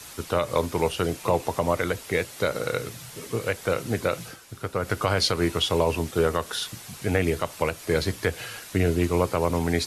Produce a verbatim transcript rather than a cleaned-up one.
jota on tulossa niin kauppakamarillekin, että, että mitä katsoin, että kahdessa viikossa lausuntoja kaksi, neljä kappaletta ja sitten viime viikolla tavannut ministeri